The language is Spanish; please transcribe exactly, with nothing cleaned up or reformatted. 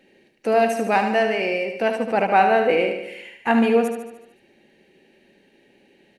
toda su banda de toda su parvada de amigos